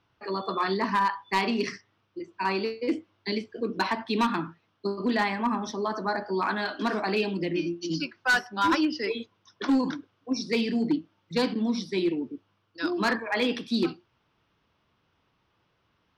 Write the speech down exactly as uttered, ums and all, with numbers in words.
الله طبعا لها تاريخ الستايلست. انا لسه كنت بحكي معها بقول لها يا مها ما شاء الله تبارك الله انا مروا علي مدربين شيك فاطمه عايشك روبي مش زي روبي جد مش زي روبي no. مروا علي كثير